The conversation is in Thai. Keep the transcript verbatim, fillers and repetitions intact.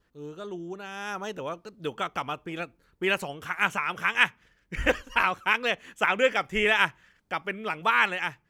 เออก็รู้นะไม่แต่ว่าเดี๋ยวกลับมาปีละปีละสองครั้งอ่ะสามครั้งอ่ะสามครั้งเลยสามเดือนกลับทีแล้วอ่ะกลับเป็นหลังบ้านเลยอ่ะ